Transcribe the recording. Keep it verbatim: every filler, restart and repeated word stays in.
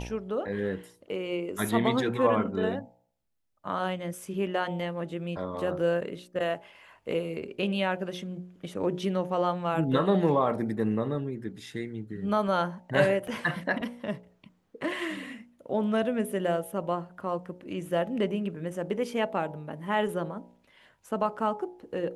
meşhurdu. Evet. Ee, Acemi sabahın Cadı köründe vardı. aynen Sihirli Annem, Acemi Aa. Cadı işte e, en iyi arkadaşım işte o Cino falan vardı. Nana mı vardı bir de? Nana mıydı? Bir şey miydi? Nana evet. Onları mesela sabah kalkıp izlerdim. Dediğin gibi mesela bir de şey yapardım ben her zaman. Sabah kalkıp e,